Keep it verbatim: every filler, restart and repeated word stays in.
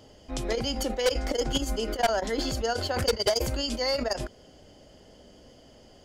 Ready to bake cookies, Nutella, Hershey's milk chocolate, and ice cream dairy milk.